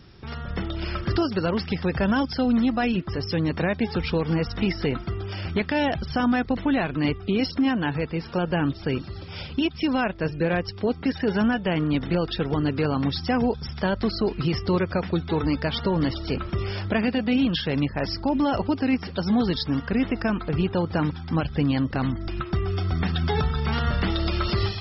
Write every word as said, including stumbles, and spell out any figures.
Хто з беларускіх выканаўцаў не баіцца сёння трапіць у чорныя спісы? Якая самая папулярная песня на гэтай складанцы? І ці варта збіраць подпісы за наданне бел-чырвона-беламу сцягу статусу гісторыка-культурнай каштоўнасці? Пра гэта ды іншае Міхаль Скобла гутарыць з музычным крытыкам Вітаўтам Мартыненкам.